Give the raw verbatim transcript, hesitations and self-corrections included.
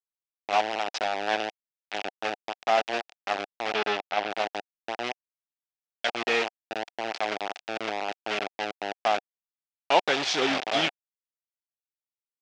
I'm going to sound ready. It's a personal project. I recorded it. I was up in the studio every day. I was in the studio and I played a personal project. Okay, so you, you